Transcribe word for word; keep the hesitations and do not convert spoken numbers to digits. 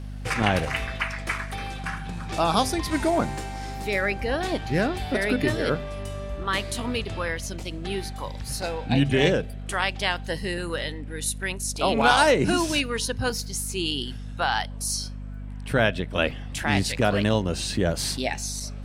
Snyder. Uh, how's things been going? Very good. Yeah, that's Very good, good to hear. Mike told me to wear something musical, so you I did. dragged out The Who and Bruce Springsteen. Oh, wow. Nice. Who we were supposed to see, but... Tragically. Tragically. He's got an illness, yes. Yes.